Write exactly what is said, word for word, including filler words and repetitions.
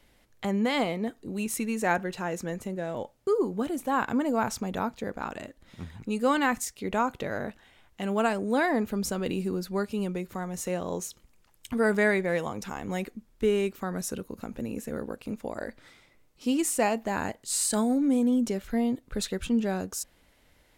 And then we see these advertisements and go, ooh, what is that? I'm going to go ask my doctor about it. Mm-hmm. And you go and ask your doctor. And what I learned from somebody who was working in big pharma sales for a very, very long time, like big pharmaceutical companies they were working for, he said that so many different prescription drugs